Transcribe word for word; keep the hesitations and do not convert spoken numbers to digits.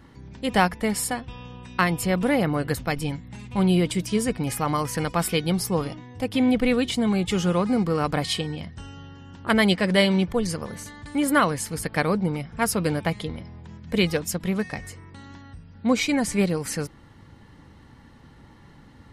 «Итак, Тесса...» «Антия Брея, мой господин». У нее чуть язык не сломался на последнем слове. Таким непривычным и чужеродным было обращение. Она никогда им не пользовалась, не зналась с высокородными, особенно такими. Придется привыкать. Мужчина сверился с